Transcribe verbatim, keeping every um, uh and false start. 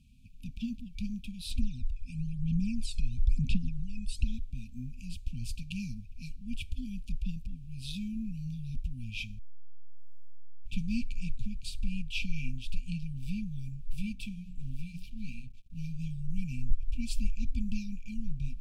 The pump will come to a stop and will remain stop until the Run Stop button is pressed again, at which point the pump will resume normal operation. To make a quick speed change to either V one, V two, or V three while they are running, press the up and down arrow button